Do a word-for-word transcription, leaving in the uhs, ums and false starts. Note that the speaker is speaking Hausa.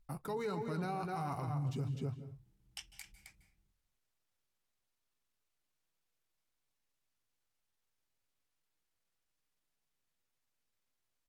a ƙauyen Fana a Abuja.